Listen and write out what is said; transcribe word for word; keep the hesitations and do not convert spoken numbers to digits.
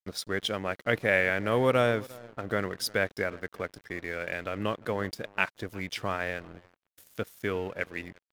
the Switch, I'm like, okay, I know what I've I'm going to expect out of the Collectopedia, and I'm not going to actively try and fulfill every